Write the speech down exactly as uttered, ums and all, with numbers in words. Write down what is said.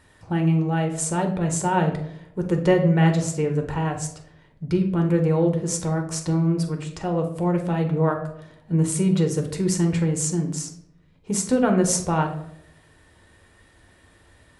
clanging life side by side with the dead majesty of the past, deep under the old historic stones which tell of fortified York and the sieges of two centuries since. He stood on this spot